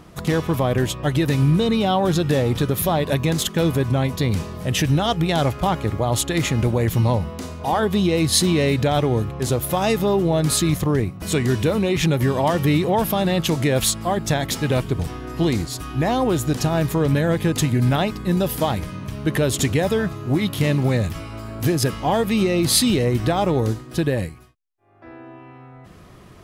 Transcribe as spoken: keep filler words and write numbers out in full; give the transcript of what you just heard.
Care providers are giving many hours a day to the fight against COVID nineteen and should not be out of pocket while stationed away from home. R V A C A dot org is a five oh one c three, so your donation of your R V or financial gifts are tax deductible. Please, now is the time for America to unite in the fight, because together we can win. Visit R V A C A dot org today.